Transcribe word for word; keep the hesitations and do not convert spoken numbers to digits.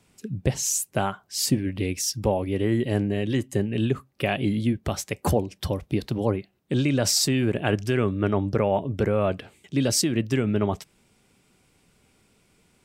bästa surdegsbageri, en liten lucka i djupaste Kolltorp i Göteborg. Lilla Sur är drömmen om bra bröd. Lilla Sur är drömmen om att